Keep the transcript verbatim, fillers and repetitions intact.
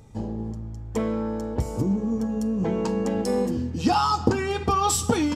Young people speak.